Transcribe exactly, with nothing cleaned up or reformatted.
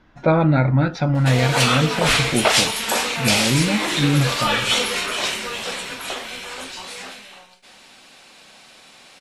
Estaven armats amb una llarga llança de sepulcre, javelina i una espada.